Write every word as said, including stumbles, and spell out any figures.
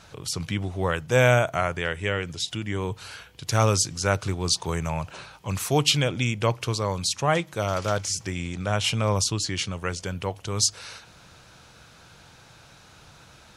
some people who are there. Uh, they are here in the studio to tell us exactly what's going on. Unfortunately, doctors are on strike. Uh, that's the National Association of Resident Doctors.